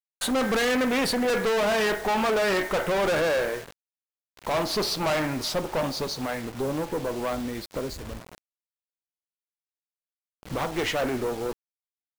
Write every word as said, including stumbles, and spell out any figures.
इसमें ब्रेन भी इसलिए दो है, एक कोमल है एक कठोर है। कॉन्शियस माइंड, सब कॉन्शियस माइंड, दोनों को भगवान ने इस तरह से बनाया। भाग्यशाली लोग हो,